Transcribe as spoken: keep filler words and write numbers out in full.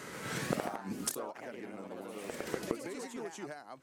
Um, so I got to get another one of those. But basically what you have